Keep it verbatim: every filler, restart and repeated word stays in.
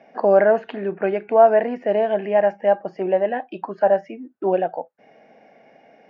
Errauskilu proiektua berriz ere geldiaraztea posible dela ikusarazi duelako.